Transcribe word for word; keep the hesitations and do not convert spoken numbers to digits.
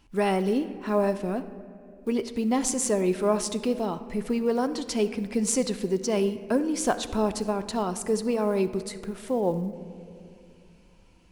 Rarely, however, will it be necessary for us to give up if we will undertake and consider for the day only such part of our task as we are able to perform.